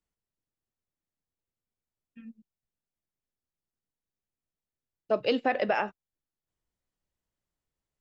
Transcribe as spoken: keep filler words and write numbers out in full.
مم. طب ايه الفرق بقى؟